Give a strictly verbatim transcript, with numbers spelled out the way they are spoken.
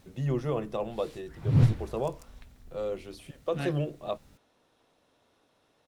vie au jeu, hein, littéralement, bah, t'es t'es bien placé pour le savoir. Euh, je suis pas très Ouais. bon à